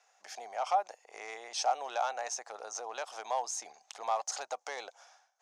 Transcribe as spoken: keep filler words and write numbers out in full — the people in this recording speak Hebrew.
בפנים יחד, שאלנו לאן העסק הזה הולך ומה עושים. כלומר, צריך לטפל